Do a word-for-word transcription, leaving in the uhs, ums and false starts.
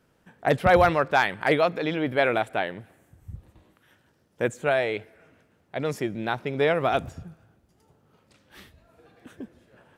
I'll try one more time. I got a little bit better last time. Let's try. I don't see nothing there, but